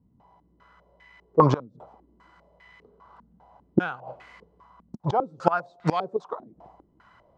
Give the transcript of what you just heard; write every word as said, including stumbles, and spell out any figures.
from Joseph. Now, Joseph's life, life was great.